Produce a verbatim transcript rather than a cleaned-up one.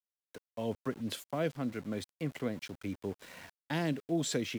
of Britain's five hundred most influential people, and also she